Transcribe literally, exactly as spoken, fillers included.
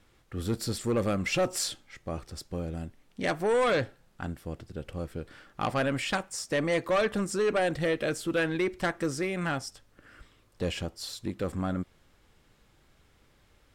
»Du sitzest wohl auf einem Schatz«, sprach das Bäuerlein. »Jawohl«, antwortete der Teufel, »auf einem Schatz, der mehr Gold und Silber enthält, als du deinen Lebtag gesehen hast.« »Der Schatz liegt auf meinem